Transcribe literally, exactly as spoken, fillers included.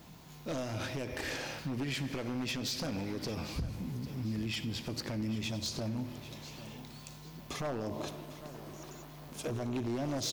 Jak mówiliśmy prawie miesiąc temu, bo to mieliśmy spotkanie miesiąc temu, prolog w Ewangelii Jana